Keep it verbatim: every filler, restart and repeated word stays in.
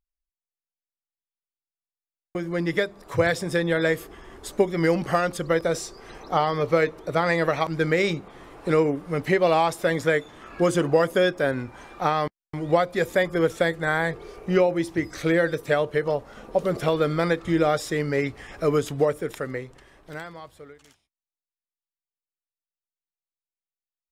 When you get questions in your life, spoke to my own parents about this, um, about if anything ever happened to me. You know, when people ask things like, was it worth it, and um, what do you think they would think now? You always be clear to tell people, up until the minute you last seen me, it was worth it for me. And I'm absolutely